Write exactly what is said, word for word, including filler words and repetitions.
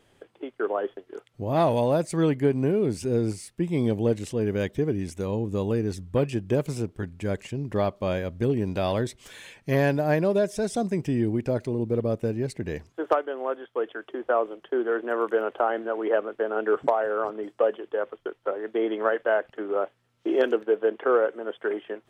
teacher licensure. Wow, well, that's really good news. Uh, speaking of legislative activities, though, the latest budget deficit projection dropped by a billion dollars, and I know that says something to you. We talked a little bit about that yesterday. Since I've been in legislature two thousand two, there's never been a time that we haven't been under fire on these budget deficits, uh, dating right back to uh, the end of the Ventura administration.